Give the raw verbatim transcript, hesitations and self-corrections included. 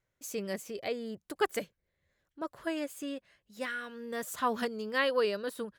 ꯁꯤꯡ ꯑꯁꯤ ꯑꯩ ꯇꯨꯀꯠꯆꯩ꯫ ꯃꯈꯣꯏ ꯑꯁꯤ ꯌꯥꯝꯅ ꯁꯥꯎꯍꯟꯅꯤꯡꯉꯥꯏ ꯑꯣꯏ ꯑꯃꯁꯨꯡ